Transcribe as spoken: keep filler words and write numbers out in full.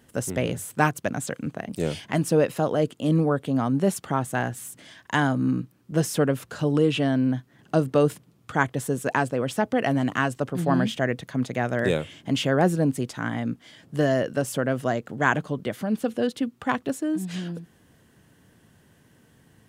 the space. Mm-hmm. That's been a certain thing. Yeah. And so it felt like in working on this process, um, the sort of collision of both practices as they were separate and then as the performers mm-hmm. started to come together yeah. and share residency time, the the sort of like radical difference of those two practices. Mm-hmm.